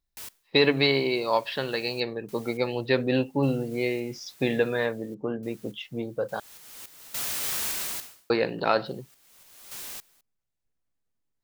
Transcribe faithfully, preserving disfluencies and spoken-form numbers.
फिर भी ऑप्शन लगेंगे मेरे को, क्योंकि मुझे बिल्कुल ये इस फील्ड में बिल्कुल भी कुछ भी पता, कोई अंदाज नहीं।